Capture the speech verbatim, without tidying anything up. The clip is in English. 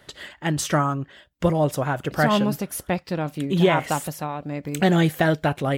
and strong, but also have depression. It's almost expected of you to yes. have that facade, maybe. And I felt that, like,